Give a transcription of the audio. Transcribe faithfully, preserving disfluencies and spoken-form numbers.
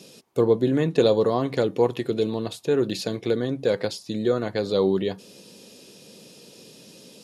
Probabilmente lavorò anche al portico del monastero di San Clemente a Castiglione a Casauria.